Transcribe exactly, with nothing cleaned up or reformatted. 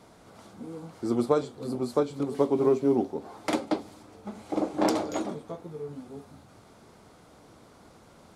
І забезпечити, забезпечити безпеку дорожнього руху. Безпеку дорожнього руху.